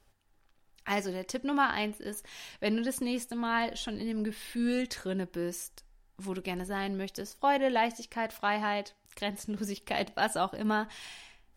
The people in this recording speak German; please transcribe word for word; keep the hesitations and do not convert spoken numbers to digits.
Also der Tipp Nummer eins ist, wenn du das nächste Mal schon in dem Gefühl drinne bist, wo du gerne sein möchtest, Freude, Leichtigkeit, Freiheit, Grenzenlosigkeit, was auch immer,